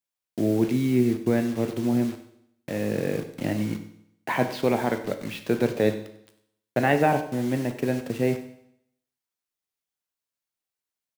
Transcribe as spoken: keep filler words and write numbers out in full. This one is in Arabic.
ودي جوان برضو مهمة. آه يعني حدث ولا حرج بقى، مش تقدر تعد. فأنا عايز أعرف من- منك كده، أنت شايف